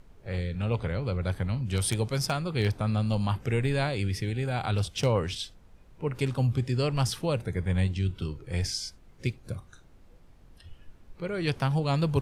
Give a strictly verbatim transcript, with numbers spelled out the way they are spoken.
Eh, no lo creo, de verdad que no. Yo sigo pensando que ellos están dando más prioridad y visibilidad a los shorts, porque el competidor más fuerte que tiene YouTube es TikTok. Pero ellos están jugando por